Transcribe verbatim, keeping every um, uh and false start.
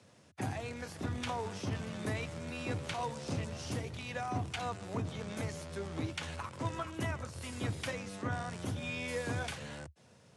Hey, Mister Motion, make me a potion, shake it all up with your mystery. How come I've never seen your face round here?